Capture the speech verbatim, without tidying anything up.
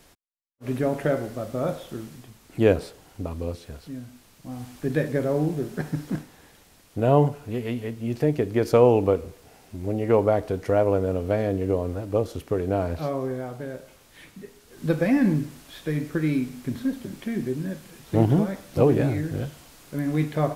Did y'all travel by bus? Or did... Yes, by bus, yes. Yeah. Wow. Did that get old? Or no, you, you think it gets old, but when you go back to traveling in a van, you're going, that bus is pretty nice. Oh, yeah, I bet. The van stayed pretty consistent, too, didn't it? It seems mm-hmm. like. Oh, yeah, years. yeah. I mean, we talked